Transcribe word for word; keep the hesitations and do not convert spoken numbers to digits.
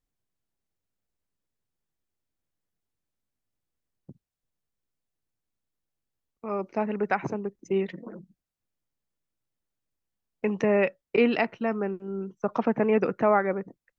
اه، بتاعة البيت احسن بكتير. انت ايه الاكلة من ثقافة تانية دقتها وعجبتك؟